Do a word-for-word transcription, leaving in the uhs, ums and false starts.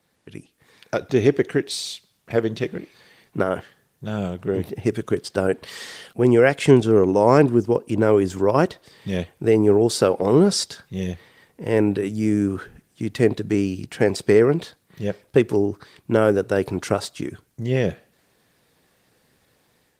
Uh, do hypocrites have integrity? No. No, I agree. Hypocrites don't. When your actions are aligned with what you know is right, yeah. then you're also honest. Yeah. And you you tend to be transparent. Yep. People know that they can trust you. Yeah.